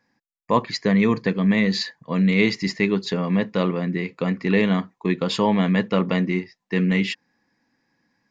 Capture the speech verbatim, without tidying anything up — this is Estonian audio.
Pakistani juurtega mees on nii Eestis tegutseva metal-bändi Cantilena kui ka Soome metal-bändi Damnation.